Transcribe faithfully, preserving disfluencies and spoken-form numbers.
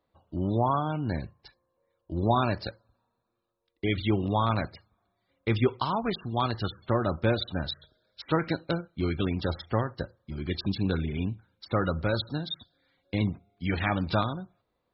wanted, wanted. If you wanted, if you always wanted to start a business, start 跟 a 有一个零叫 start， 有一个轻轻的零 ，start a business, and you haven't done it,